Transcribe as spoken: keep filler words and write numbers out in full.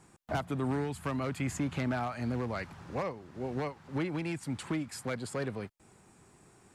After the rules from O T C came out, and they were like, whoa, whoa, whoa we, we need some tweaks legislatively.